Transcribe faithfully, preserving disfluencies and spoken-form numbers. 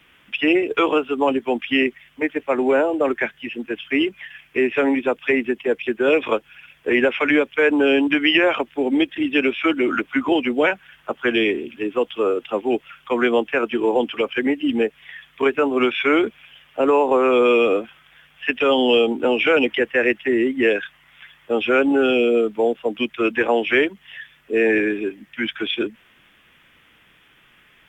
Heureusement, les pompiers n'étaient pas loin, dans le quartier Saint-Esprit, et cinq minutes après, ils étaient à pied d'œuvre. Il a fallu à peine une demi-heure pour maîtriser le feu, le, le plus gros du moins. Après, les, les autres travaux complémentaires dureront tout l'après-midi, mais pour éteindre le feu. Alors, euh, c'est un, un jeune qui a été arrêté hier. Un jeune, euh, bon, sans doute dérangé, et plus que ce...